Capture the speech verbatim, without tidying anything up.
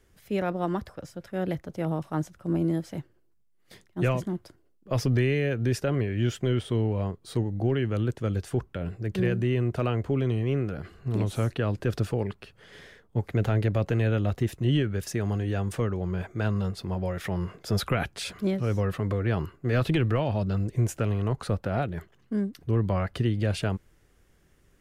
fyra bra matcher så tror jag lätt att jag har chans att komma in i U F C. Ganska ja. snart. Alltså det, det stämmer ju. Just nu så, så går det ju väldigt, väldigt fort där. Det, mm. det är en talangpoolen är ju mindre. Och yes. de söker alltid efter folk. Och med tanke på att den är relativt ny U F C om man nu jämför då med männen som har varit från sen scratch. Yes. Har varit från början. Men jag tycker det är bra att ha den inställningen också att det är det. Mm. Då är det bara kriga, kämpa.